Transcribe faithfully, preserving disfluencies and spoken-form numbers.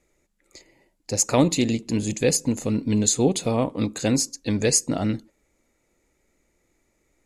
Das County liegt im Südwesten von Minnesota und grenzt im Westen an